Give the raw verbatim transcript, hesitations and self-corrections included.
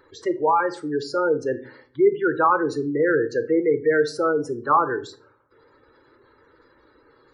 Take wives for your sons, and give your daughters in marriage, that they may bear sons and daughters.